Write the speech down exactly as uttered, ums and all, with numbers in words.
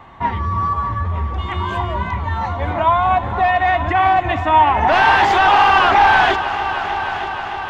इमरान तेरे जान निशान।